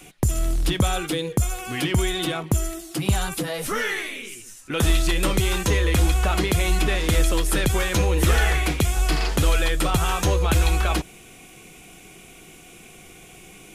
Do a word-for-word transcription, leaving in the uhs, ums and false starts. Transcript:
J Balvin, Willy William, Beyoncé, Freeze. Los D J no mienten, le gusta a mi gente y eso se fue muy bien. No les bajamos, mas nunca